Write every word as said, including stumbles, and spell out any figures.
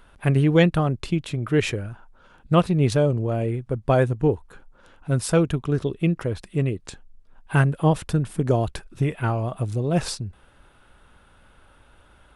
And he went on teaching Grisha, not in his own way, but by the book, and so took little interest in it, and often forgot the hour of the lesson.